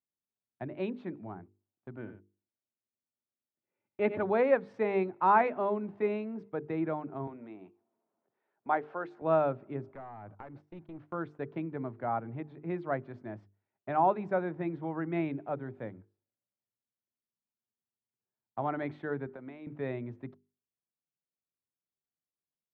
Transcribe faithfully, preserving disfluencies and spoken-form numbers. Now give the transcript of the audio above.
an ancient one to boot. It's a way of saying, I own things, but they don't own me. My first love is God. I'm seeking first the kingdom of God and his, his righteousness, and all these other things will remain other things. I want to make sure that the main thing is to